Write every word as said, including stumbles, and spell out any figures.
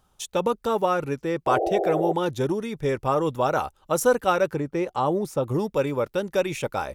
તબક્કાવાર રીતે પાઠ્યક્રમોમાં જરૂરી ફેરફારો દ્વારા અસરકારક રીતે આવું સઘળું પરિવર્તન કરી શકાય.